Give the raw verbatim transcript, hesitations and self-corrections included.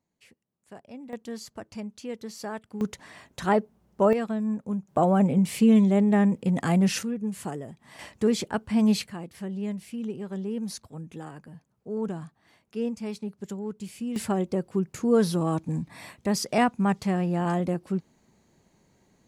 Verändertes, patentiertes Saatgut treibt Bäuerinnen und Bauern in vielen Ländern in eine Schuldenfalle. Durch Abhängigkeit verlieren viele ihre Lebensgrundlage. Oder Gentechnik bedroht die Vielfalt der Kultursorten, das Erbmaterial der Kultur.